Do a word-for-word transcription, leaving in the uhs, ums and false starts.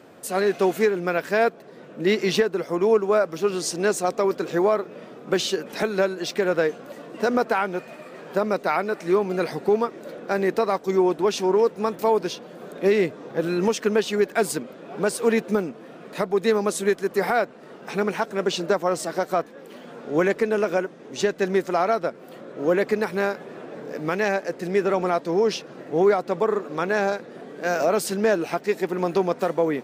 على توفير المناخات لايجاد الحلول وباش تجلس الناس على طاوله الحوار باش تحل الاشكال هذا. ثم تعنت ثم تعنت اليوم من الحكومه ان تضع قيود وشروط ما نتفاوضش. ايه المشكل ماشي ويتازم، مسؤوليه من؟ تحبوا ديما مسؤوليه الاتحاد، احنا من حقنا باش ندافعوا على الاستحقاقات، ولكن لا غالب جاء التلميذ في العراضه، ولكن احنا معناها التلميذ راهو ما نعطوهوش وهو يعتبر معناها راس المال الحقيقي في المنظومه التربويه.